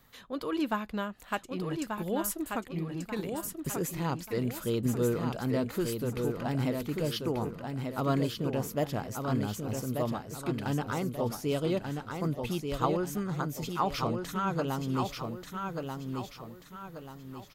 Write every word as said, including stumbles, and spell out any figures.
Und Uli Wagner hat ihn mit großem Vergnügen gelesen. Es ist Herbst in Fredenbüll und an der Küste tobt ein heftiger Sturm. Aber nicht nur das Wetter ist anders als im Sommer. Es gibt eine Einbruchsserie und Piet Paulsen hat sich auch schon tagelang nicht